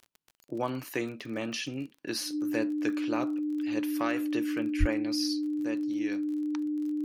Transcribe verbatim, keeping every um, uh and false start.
One thing to mention is that the club had five different trainers that year.